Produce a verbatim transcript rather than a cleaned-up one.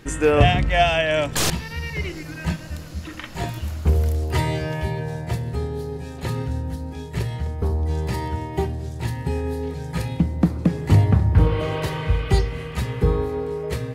Still. Ja, ja, ja.